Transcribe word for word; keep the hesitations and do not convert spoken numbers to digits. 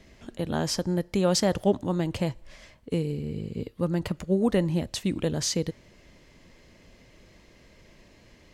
eller sådan, at det også er et rum, hvor man kan, øh, hvor man kan bruge den her tvivl eller sætte